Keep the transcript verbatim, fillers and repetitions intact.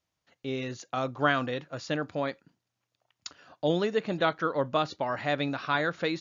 is uh, grounded, a center point. Only the conductor or bus bar having the higher phase